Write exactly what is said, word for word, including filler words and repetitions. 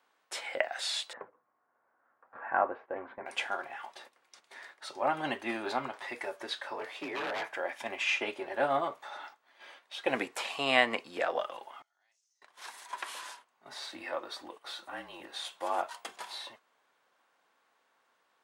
test of how this thing's going to turn out. So what I'm going to do is I'm going to pick up this color here after I finish shaking it up. It's going to be tan yellow. Let's see how this looks. I need a spot. Let's see.